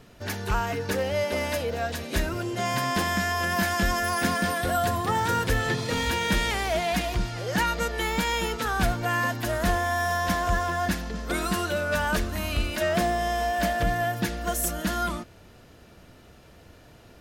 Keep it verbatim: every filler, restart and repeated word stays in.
I wait on you now. No other name like the name of our God, ruler of the earth, the